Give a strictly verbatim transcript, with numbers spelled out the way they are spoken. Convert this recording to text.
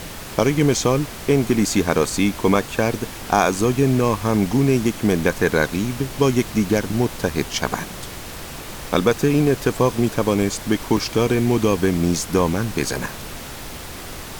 برای مثال انگلیسی هراسی کمک کرد اعضای ناهمگون یک ملت رقیب با یکدیگر متحد شوند. البته این اتفاق می توانست به کشتار مداوم نیز دامن بزند.